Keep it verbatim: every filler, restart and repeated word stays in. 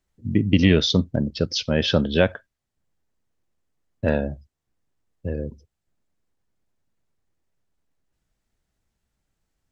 Bi- biliyorsun hani çatışma yaşanacak. Evet, evet.